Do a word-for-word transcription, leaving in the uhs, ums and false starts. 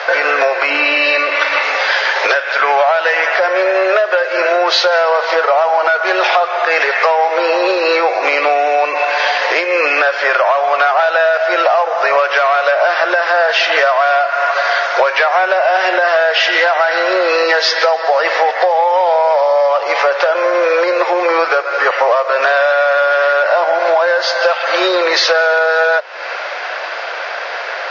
المبين نتلو عليك من نبأ موسى وفرعون بالحق لقوم يؤمنون إن فرعون علا في الأرض وجعل أهلها شيعا وجعل أهلها شيعا يستضعف طائفة منهم يذبح أبناءهم ويستحيي نساءهم